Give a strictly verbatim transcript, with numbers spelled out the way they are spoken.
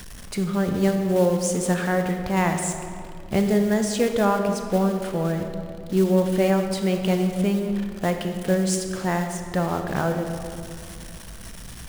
To hunt young wolves is a harder task, and unless your dog is born for it, you will fail to make anything like a first-class dog out of it.